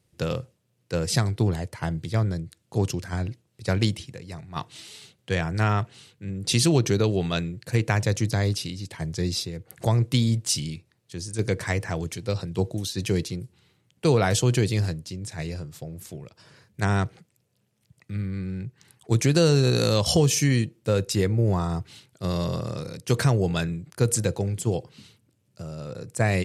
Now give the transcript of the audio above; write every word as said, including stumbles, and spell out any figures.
的的向度来谈，比较能构筑它比较立体的样貌。对啊，那嗯，其实我觉得我们可以大家聚在一起一起谈这些，光第一集就是这个开台，我觉得很多故事就已经对我来说就已经很精彩也很丰富了。那嗯，我觉得、呃、后续的节目啊，呃，就看我们各自的工作，呃，在